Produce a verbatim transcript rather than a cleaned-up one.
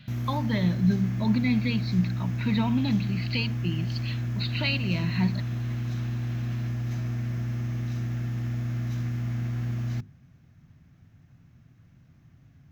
Although the organizations are predominantly state-based, Australia has